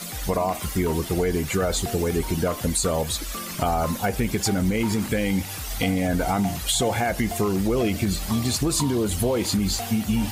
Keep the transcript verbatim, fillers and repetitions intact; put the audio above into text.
but off the field with the way they dress, with the way they conduct themselves. Um, I think it's an amazing thing, and I'm so happy for Willie because you just listen to his voice, and he's he, he